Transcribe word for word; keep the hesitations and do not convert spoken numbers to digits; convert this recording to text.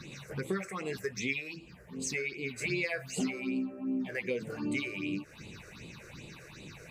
The first one is the G, C, E, G, F, C, and then goes to the D.